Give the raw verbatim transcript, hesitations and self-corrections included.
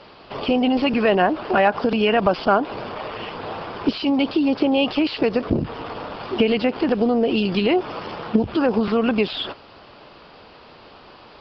kendinize güvenen, ayakları yere basan, içindeki yeteneği keşfedip gelecekte de bununla ilgili mutlu ve huzurlu bir